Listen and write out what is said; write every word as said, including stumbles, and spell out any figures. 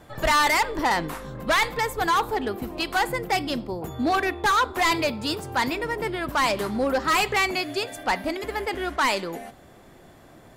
ప్రారంభం one plus one ఆఫర్లు fifty percent తగ్గింపు. మూడు టాప్ బ్రాండెడ్ జీన్స్ పన్నెండు వందల రూపాయలు, మూడు హై బ్రాండెడ్ జీన్స్ పద్దెనిమిది వందల రూపాయలు.